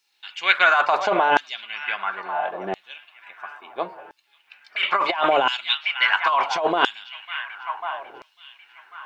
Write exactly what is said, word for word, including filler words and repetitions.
Ci vuoi quella da Toccio Umana? Andiamo nel bioma del, del Nether, che fa figo. E proviamo l'arma della torcia umana.